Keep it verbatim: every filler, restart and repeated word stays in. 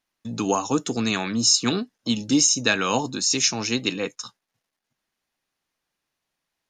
doit retourner en mission, ils décident alors de s'échanger des lettres.